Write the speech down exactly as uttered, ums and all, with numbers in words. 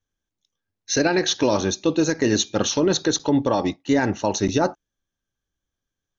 Seran excloses totes aquelles persones que es comprovi que han falsejat